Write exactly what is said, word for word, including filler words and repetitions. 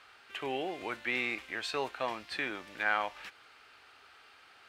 tool would be your silicone tube. Now,